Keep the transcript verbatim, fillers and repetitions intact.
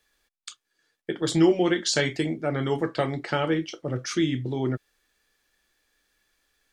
It was no more exciting than an overturned carriage or a tree blown.